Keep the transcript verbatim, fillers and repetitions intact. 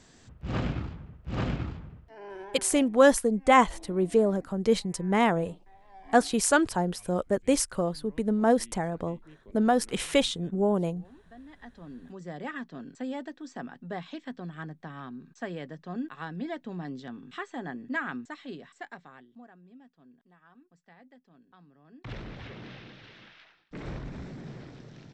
It seemed worse than death to reveal her condition to Mary, else she sometimes thought that this course would be the most terrible, the most efficient warning. مزارعة صيادة سمك باحثة عن الطعام صيادة عاملة منجم حسناً نعم صحيح سأفعل مرممة نعم مستعدة أمر